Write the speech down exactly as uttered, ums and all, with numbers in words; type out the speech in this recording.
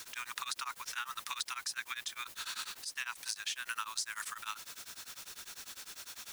doing a postdoc with them, and the postdoc segued into a staff position, and I was there for about